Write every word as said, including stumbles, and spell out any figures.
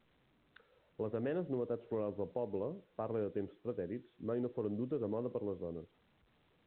Les amenes novetats florals del poble, parle de temps pretèrits, mai no foren dutes a moda per les dones.